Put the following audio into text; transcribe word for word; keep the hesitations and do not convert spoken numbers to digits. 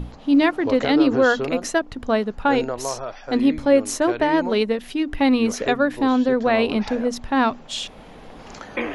He never did any work except to play the pipes, and he played so badly that few pennies ever found their way into his pouch.